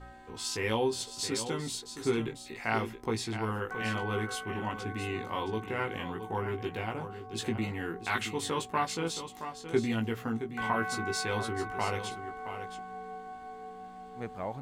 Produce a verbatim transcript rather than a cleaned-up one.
sales systems could have places where analytics would want to be uh, looked at and recorded the data. This could be in your actual sales process, could be on different parts of the sales of your products.